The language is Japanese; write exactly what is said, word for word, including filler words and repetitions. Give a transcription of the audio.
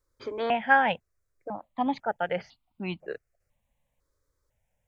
ですね。はい。楽しかったです。クイズ。